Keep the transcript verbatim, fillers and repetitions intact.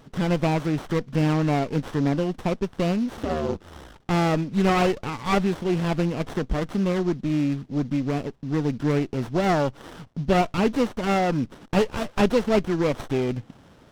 kind of Ivory stripped down uh, instrumental type of thing. So, um, you know, I obviously having extra parts in there would be would be re- really great as well. But I just um, I, I, I just like your riffs, dude.